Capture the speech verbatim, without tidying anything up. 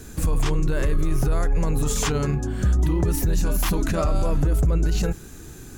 Verwunder, ey, wie sagt man so schön? Du bist nicht aus Zucker, aber wirft man dich ins